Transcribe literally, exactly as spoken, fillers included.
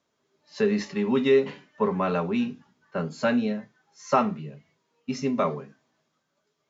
Se distribuye por Malaui, Tanzania, Zambia y Zimbabue.